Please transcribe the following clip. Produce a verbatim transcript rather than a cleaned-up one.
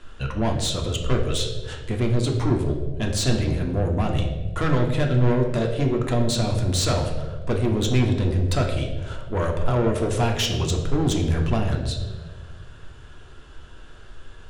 at once of his purpose, giving his approval and sending him more money. Colonel Kenton wrote that he would come south himself, but he was needed in Kentucky, where a powerful faction was opposing their plans.